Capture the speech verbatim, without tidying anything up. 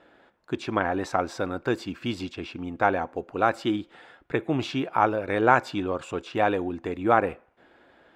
cât și mai ales al sănătății fizice și mentale a populației, precum și al relațiilor sociale ulterioare.